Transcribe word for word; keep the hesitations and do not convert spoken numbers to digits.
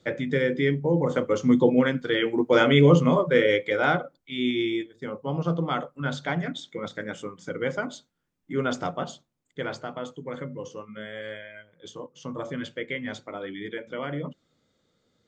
a ti te dé tiempo, por ejemplo, es muy común entre un grupo de amigos, ¿no? De quedar y decimos, vamos a tomar unas cañas, que unas cañas son cervezas, y unas tapas. Que las tapas, tú, por ejemplo, son, eh, eso, son raciones pequeñas para dividir entre varios.